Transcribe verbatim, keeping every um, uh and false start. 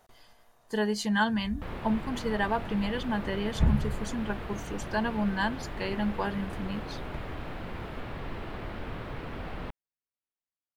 Tradicionalment, hom considerava primeres matèries com si fossin recursos tan abundants que eren quasi infinits.